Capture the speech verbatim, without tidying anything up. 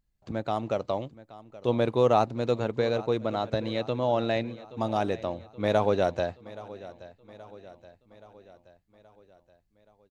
मैं काम करता हूँ, तो मेरे को रात में तो घर पे अगर कोई बनाता नहीं है तो मैं ऑनलाइन मंगा लेता हूँ, मेरा हो जाता है मेरा हो जाता है मेरा हो जाता है मेरा हो जाता है मेरा हो जाता है मेरा हो